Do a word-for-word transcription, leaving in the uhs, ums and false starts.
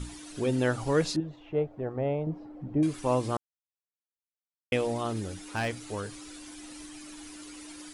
When their horses shake their manes, dew falls on, hail on the high fort.